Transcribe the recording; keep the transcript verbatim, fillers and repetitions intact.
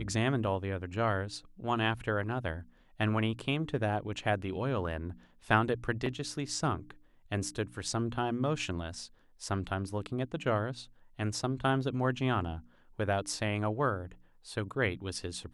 examined all the other jars, one after another, and when he came to that which had the oil in, found it prodigiously sunk, and stood for some time motionless, sometimes looking at the jars, and sometimes at Morgiana, without saying a word, so great was his surprise.